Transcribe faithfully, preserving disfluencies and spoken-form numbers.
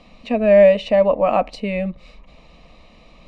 each other, share what we're up to.